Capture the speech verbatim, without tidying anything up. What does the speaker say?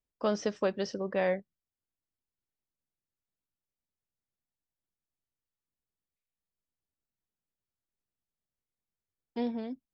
quando você foi pra esse lugar? Uhum.